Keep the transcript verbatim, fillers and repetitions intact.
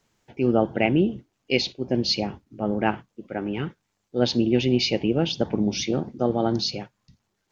L'objectiu del premi és potenciar, valorar i premiar les millors iniciatives de promoció del valencià.